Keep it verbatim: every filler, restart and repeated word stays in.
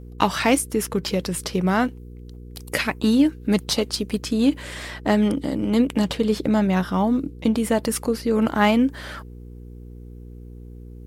auch heiß diskutiertes Thema. K I mit ChatGPT ähm, nimmt natürlich immer mehr Raum in dieser Diskussion ein.